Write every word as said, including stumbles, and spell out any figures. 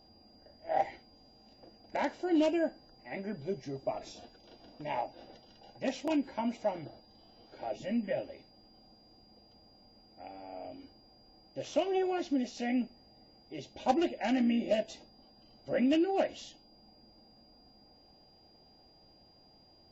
Uh, back for another Angry Blue Jukebox. Now, this one comes from Cousin Billy. Um, the song he wants me to sing is Public Enemy hit Bring the Noise.